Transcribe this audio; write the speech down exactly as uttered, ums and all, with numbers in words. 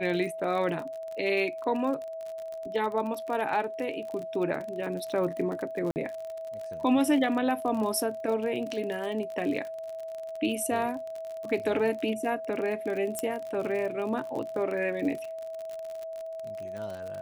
Bueno, listo, ahora, eh, ¿cómo, ya vamos para arte y cultura, ya nuestra última categoría? Excelente. ¿Cómo se llama la famosa torre inclinada en Italia? Pisa, ok, torre de Pisa, torre de Florencia, torre de Roma o torre de Venecia. Inclinada, la,